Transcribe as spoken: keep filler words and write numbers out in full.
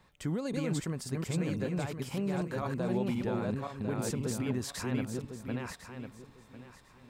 To really be instruments of the kingdom, that thy kingdom come, thy will be done, wouldn't simply be this kind of